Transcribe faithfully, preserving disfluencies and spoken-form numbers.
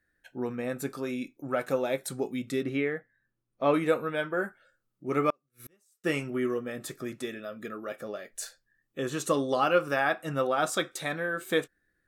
romantically recollect what we did here. Oh, you don't remember? What about this thing we romantically did and I'm going to recollect? It's just a lot of that in the last like ten or fifteen